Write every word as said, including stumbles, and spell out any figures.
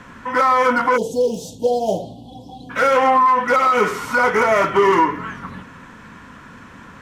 O lugar onde você está é um lugar sagrado.